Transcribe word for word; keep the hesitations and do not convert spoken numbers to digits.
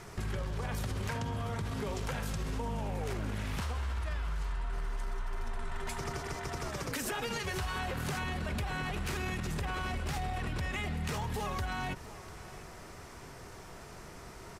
Go west more, go west more. Cause I've been living life right like I could just die any minute. Going for a ride.